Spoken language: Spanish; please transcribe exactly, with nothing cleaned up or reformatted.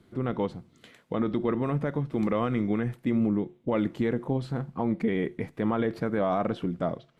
una cosa, cuando tu cuerpo no está acostumbrado a ningún estímulo, cualquier cosa, aunque esté mal hecha, te va a dar resultados.